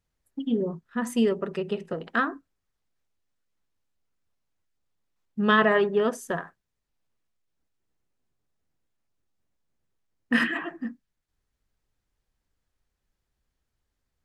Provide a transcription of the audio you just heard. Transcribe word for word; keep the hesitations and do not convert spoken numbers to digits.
sido, ha sido, porque aquí estoy. Ah, maravillosa.